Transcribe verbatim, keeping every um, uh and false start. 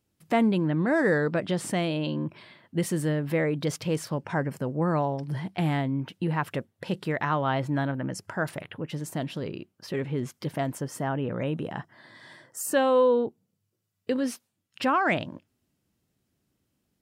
defending the murder, but just saying this is a very distasteful part of the world and you have to pick your allies. None of them is perfect, which is essentially sort of his defense of Saudi Arabia. So it was jarring.